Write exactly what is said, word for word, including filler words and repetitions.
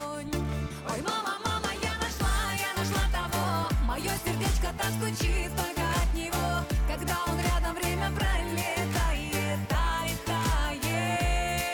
Ой, мама, мама, я нашла, я нашла того. Мое сердечко так скучит только от него. Когда он рядом, время пролетает, тает, тает.